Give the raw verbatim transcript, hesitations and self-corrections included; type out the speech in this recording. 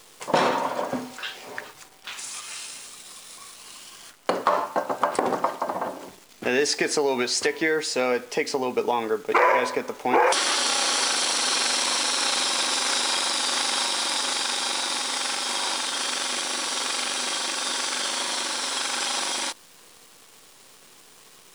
Now this gets a little bit stickier, so it takes a little bit longer, but you guys get the point.